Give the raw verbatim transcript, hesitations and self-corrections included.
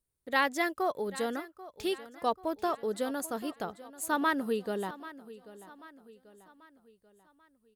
ରାଜାଙ୍କ ଓଜନ ଠିକ୍ କପୋତ ଓଜନ ସହିତ ସମାନ ହୋଇଗଲା ।